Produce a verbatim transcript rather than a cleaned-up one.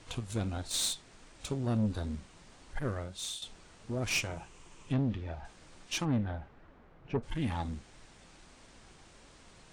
to Venice, to London, Paris, Russia, India, China, Japan.